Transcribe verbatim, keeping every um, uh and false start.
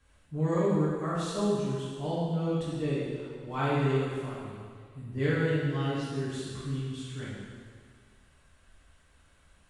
Moreover, our soldiers all know today why they are fighting, and therein lies their supreme strength.